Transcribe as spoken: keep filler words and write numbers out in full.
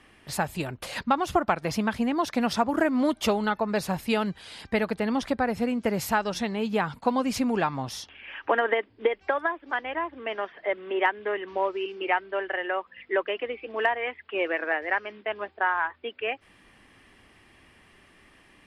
Vamos por partes. Imaginemos que nos aburre mucho una conversación, pero que tenemos que parecer interesados en ella. ¿Cómo disimulamos? Bueno, de, de todas maneras, menos eh, mirando el móvil, mirando el reloj, lo que hay que disimular es que verdaderamente nuestra psique